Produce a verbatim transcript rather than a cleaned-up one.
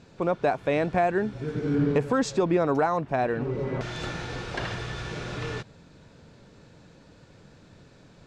Open up that fan pattern. At first you'll be on a round pattern.